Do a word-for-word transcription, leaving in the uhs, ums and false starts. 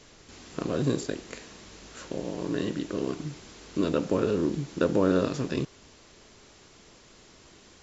but this is like for many people one no the boiler room the boiler or something